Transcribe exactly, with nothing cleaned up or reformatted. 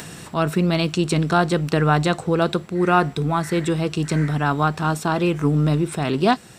और फिर मैंने किचन का जब दरवाज़ा खोला तो पूरा धुआं से जो है किचन भरा हुआ था, सारे रूम में भी फैल गया।